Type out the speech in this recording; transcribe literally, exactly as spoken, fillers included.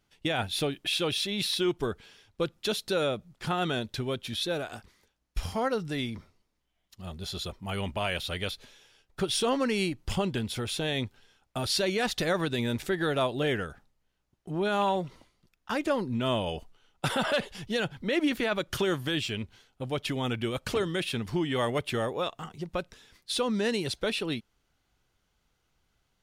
Yeah, so so she's super. But just to comment to what you said, uh, part of the, well, this is a, my own bias, I guess, because so many pundits are saying, uh, say yes to everything and figure it out later. Well, I don't know. You know, maybe if you have a clear vision of what you want to do, a clear mission of who you are, what you are, well, uh, but so many, especially